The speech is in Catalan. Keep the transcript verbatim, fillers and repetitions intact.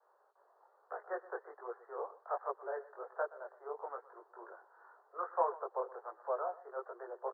Aquesta situació afebleix l'estat-nació com a estructura, no sols de portes enfora, sinó també de portes